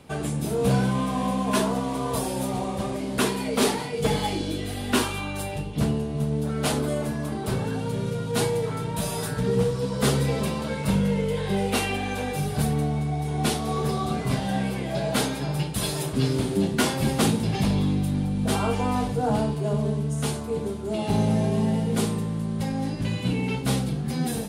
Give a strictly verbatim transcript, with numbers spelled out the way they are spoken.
Mama goes in the rain.